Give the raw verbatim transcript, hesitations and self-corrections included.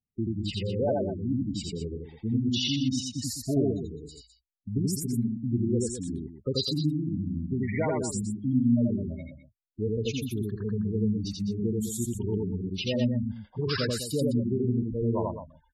перечеряя видящего, и научились использовать. Быстрыми и резкими, почти невидимыми, безжалостными и ненавидными. Я почувствовал, как они граничили между суровым рычанием, крушат стены дверными половами.